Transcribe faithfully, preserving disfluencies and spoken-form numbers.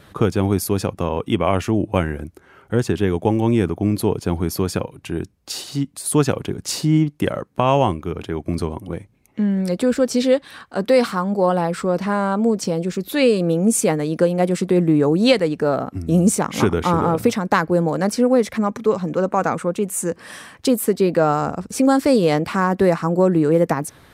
客将会缩小到一百二十五万人，而且这个观光业的工作将会缩小至七缩小这个七点八万个这个工作岗位。嗯，也就是说其实呃对韩国来说，它目前就是最明显的一个应该就是对旅游业的一个影响了。是的是的、呃、非常大规模。那其实我也是看到不多很多的报道说，这次这次这个新冠肺炎它对韩国旅游业的打击